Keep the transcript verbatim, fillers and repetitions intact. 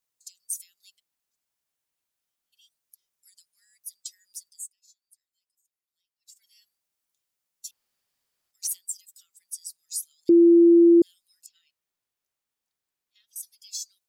students' family meeting, where the words and terms and discussions are like a foreign language for them, or sensitive conferences more slowly, allow more time. Have some additional